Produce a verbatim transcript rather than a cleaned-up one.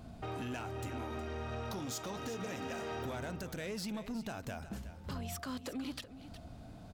L'attimo con Scott e Brenda, quarantatreesima puntata. Poi Scott mi rit-